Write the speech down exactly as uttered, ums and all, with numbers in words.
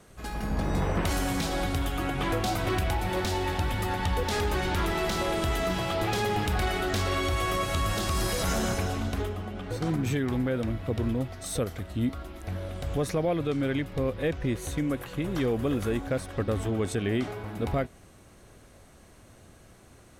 مشیګړم به د خبرونو سرټکی وسلوالو د میرلی په اي پي سیمه کې یو بل ځای کس په دزو وچلې د پاک